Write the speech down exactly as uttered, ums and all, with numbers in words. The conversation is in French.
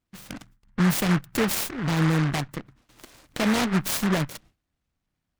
Nous sommes tous dans le même bateau. Comment vis-tu la vie?